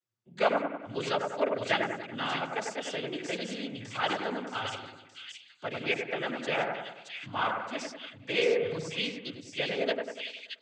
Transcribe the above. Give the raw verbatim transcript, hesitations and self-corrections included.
मुज़फ़्फ़र मुज़फ़्फ़र नायकस्य सैनिकैः निधारितम् आसीत्। परिवेष्टनं च मार्क्सिस् दे बुस्सी इत्यनेन